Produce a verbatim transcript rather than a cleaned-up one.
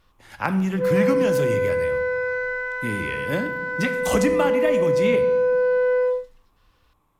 앞니를 긁으면서 얘기하네요. 예, 예. 이제 거짓말이라 이거지.